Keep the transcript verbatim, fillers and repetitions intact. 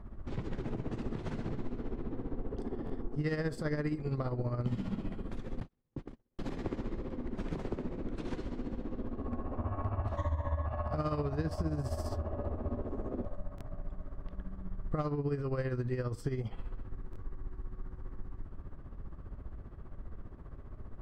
Yes, I got eaten by one. Oh, this is probably the way to the D L C.